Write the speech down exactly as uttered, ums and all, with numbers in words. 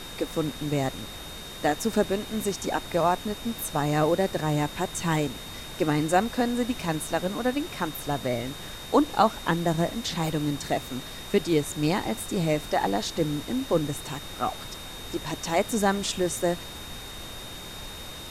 gefunden werden. Dazu verbünden sich die Abgeordneten zweier oder dreier Parteien. Gemeinsam können sie die Kanzlerin oder den Kanzler wählen und auch andere Entscheidungen treffen, für die es mehr als die Hälfte aller Stimmen im Bundestag braucht. Die Parteizusammenschlüsse